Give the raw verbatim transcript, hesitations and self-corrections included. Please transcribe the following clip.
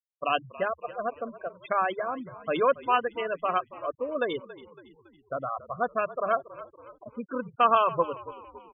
प्राध्यापकः तं कक्षायां भयोत्पादकेन सह अतोलयत्। तदा सः छात्रः अतिक्रुद्धः अभवत्।